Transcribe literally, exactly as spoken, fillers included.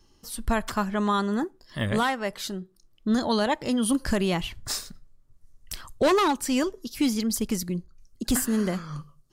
süper kahramanının evet. live action'ı olarak en uzun kariyer. on altı yıl iki yüz yirmi sekiz gün ikisinin de.